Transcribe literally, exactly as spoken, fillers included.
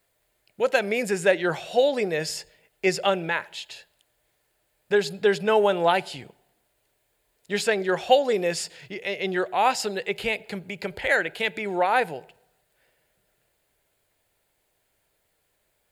What that means is that your holiness is unmatched. There's, there's no one like you. You're saying your holiness and your awesomeness, it can't be compared. It can't be rivaled.